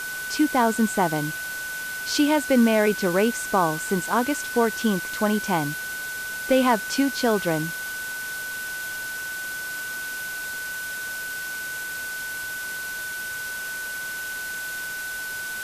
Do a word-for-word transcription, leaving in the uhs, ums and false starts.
two thousand seven. She has been married to Rafe Spall since August fourteenth, twenty ten. They have two children.